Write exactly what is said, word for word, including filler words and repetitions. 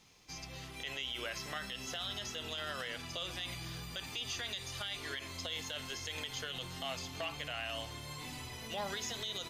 in the U S market, selling a similar array of clothing, but featuring a tiger in place of the signature Lacoste crocodile. More recently, Lacoste